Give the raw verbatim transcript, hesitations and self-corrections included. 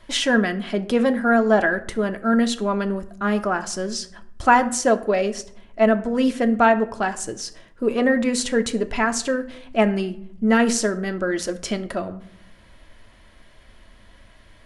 Sherman had given her a letter to an earnest woman with eyeglasses, plaid silk waist, and a belief in Bible classes, who introduced her to the pastor and the nicer members of Tincombe.